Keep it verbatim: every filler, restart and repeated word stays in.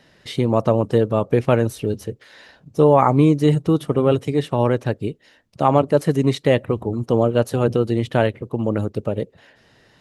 সেই মতামতের বা প্রেফারেন্স রয়েছে। তো আমি যেহেতু ছোটবেলা থেকে শহরে থাকি, তো আমার কাছে জিনিসটা একরকম, তোমার কাছে হয়তো জিনিসটা আরেক রকম মনে হতে পারে।